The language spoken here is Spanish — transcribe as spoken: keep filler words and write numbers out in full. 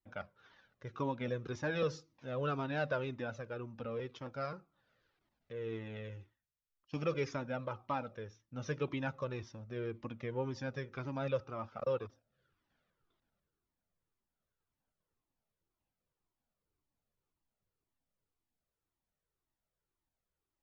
acá. Que es como que el empresario de alguna manera también te va a sacar un provecho acá. Eh, yo creo que es de ambas partes. No sé qué opinás con eso, de- porque vos mencionaste el caso más de los trabajadores.